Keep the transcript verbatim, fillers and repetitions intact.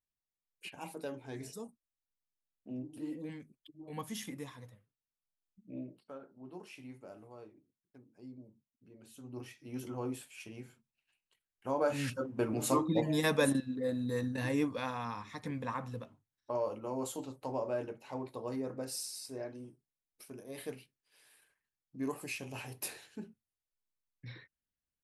مش عارفة تعمل حاجة. بالظبط. مم. و- و- ومفيش في ايديها حاجه تانية. مم. ف... ودور شريف بقى اللي هو كان أي بيمثلوا دور ش... يوسف اللي هو يوسف الشريف، اللي هو بقى امم الشاب وكيل المثقف. النيابه اللي, اللي هيبقى حاكم بالعدل بقى. اه اللي هو صوت الطبق بقى اللي بتحاول تغير، بس يعني في الآخر بيروح في الشلاحات.